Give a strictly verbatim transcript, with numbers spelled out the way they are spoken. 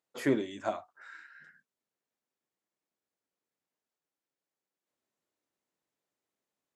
去了一趟。